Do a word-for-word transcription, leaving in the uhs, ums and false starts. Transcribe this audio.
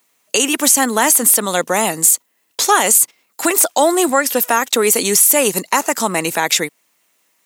eighty percent less than similar brands. Plus, Quince only works with factories that use safe and ethical manufacturing.